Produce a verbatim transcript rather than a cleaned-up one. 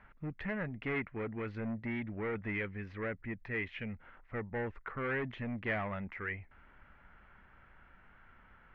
Lieutenant Gatewood was indeed worthy of his reputation for both courage and gallantry.